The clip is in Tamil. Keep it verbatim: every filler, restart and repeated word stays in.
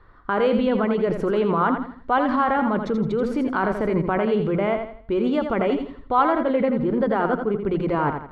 அரேபிய வணிகர் சுலைமான், பல்ஹாரா மற்றும் ஜுர்சின் அரசரின் படையை விட பெரிய படை பாலர்களிடம் இருந்ததாக குறிப்பிடுகிறார்.